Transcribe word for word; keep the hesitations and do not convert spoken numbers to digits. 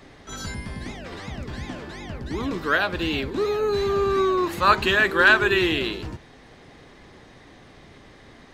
Ooh, gravity! Woo! Fuck yeah, gravity!